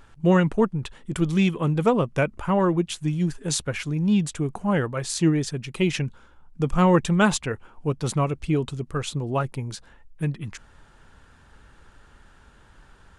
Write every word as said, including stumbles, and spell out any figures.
More important, it would leave undeveloped that power which the youth especially needs to acquire by serious education, the power to master what does not appeal to the personal likings and interests.